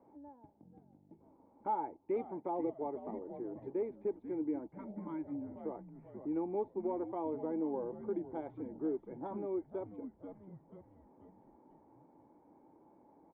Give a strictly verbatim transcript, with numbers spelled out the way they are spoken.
Hi, Dave from Fouled Up Waterfowlers here. Today's tip is going to be on customizing your truck. You know, most of the waterfowlers I know are a pretty passionate group, and I'm no exception.